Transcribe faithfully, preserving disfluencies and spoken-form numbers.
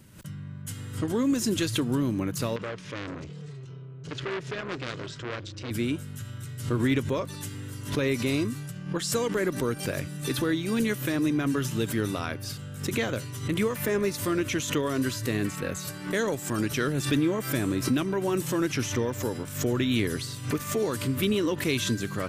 A room isn't just a room when it's all about family. It's where your family gathers to watch T V, or read a book, play a game, or celebrate a birthday. It's where you and your family members live your lives together. And your family's furniture store understands this. Arrow Furniture has been your family's number one furniture store for over forty years, with four convenient locations across